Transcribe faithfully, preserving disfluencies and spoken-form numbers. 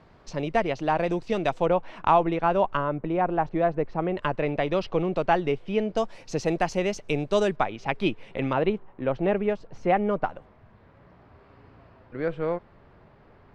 sanitarias. La reducción de aforo ha obligado a ampliar las ciudades de examen a treinta y dos, con un total de ciento sesenta sedes en todo el país. Aquí, en Madrid, los nervios se han notado. Nervioso.